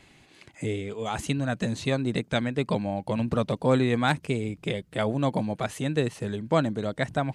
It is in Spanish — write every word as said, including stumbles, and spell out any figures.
eh, haciendo una atención directamente como con un protocolo y demás que, que, que a uno como paciente se lo imponen, pero acá estamos